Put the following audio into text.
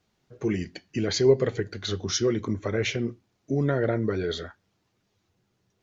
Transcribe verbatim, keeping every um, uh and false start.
polit i la seua perfecta execució li confereixen una gran bellesa.